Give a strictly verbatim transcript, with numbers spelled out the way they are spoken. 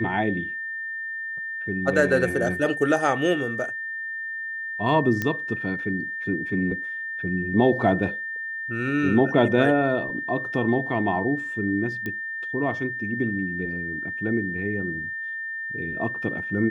عالي في اه ال ده ده ده في الافلام كلها عموما بقى. اه بالظبط. ففي ال- في في ال- في الموقع ده امم الموقع ده ايوه ايوه. اكتر موقع معروف الناس بتدخله عشان تجيب ال- الافلام اللي هي ال- اكتر افلام